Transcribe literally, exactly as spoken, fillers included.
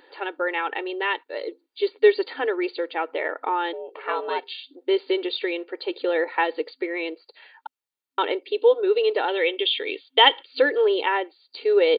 ton of burnout. I mean, that uh, just there's a ton of research out there on how much this industry in particular has experienced, uh, and people moving into other industries. That certainly adds to it